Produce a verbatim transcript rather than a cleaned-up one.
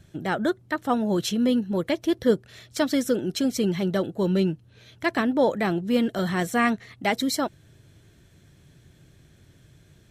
đạo đức tác phong Hồ Chí Minh một cách thiết thực trong xây dựng chương trình hành động của mình. Các cán bộ đảng viên ở Hà Giang đã chú trọng